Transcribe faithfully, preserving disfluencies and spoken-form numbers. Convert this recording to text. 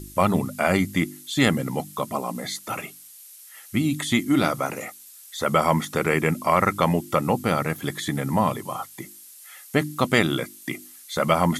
Panun äiti, siemenmokkapalamestari. Viiksi Yläväre, säbähamstereiden arka, mutta nopea refleksinen maalivahti. Pekka Pelletti, säbähamstereiden